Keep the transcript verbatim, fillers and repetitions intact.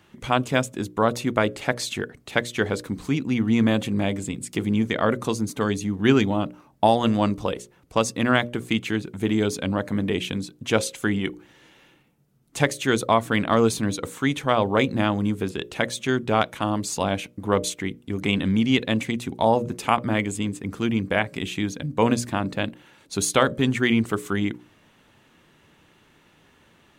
Podcast is brought to you by Texture. Texture has completely reimagined magazines, giving you the articles and stories you really want all in one place, plus interactive features, videos, and recommendations just for you. Texture is offering our listeners a free trial right now when you visit texture.com slash grubstreet. You'll gain immediate entry to all of the top magazines, including back issues and bonus content. So start binge reading for free.